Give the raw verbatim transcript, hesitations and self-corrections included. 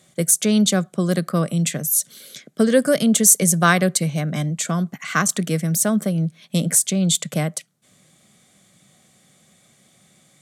the exchange of political interests. Political interest is vital to him, and Trump has to give him something in exchange to get